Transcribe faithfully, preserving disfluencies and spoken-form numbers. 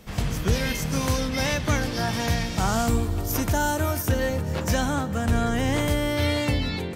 spirit school में पढ़ना है, आओ सितारों से जहां बनाए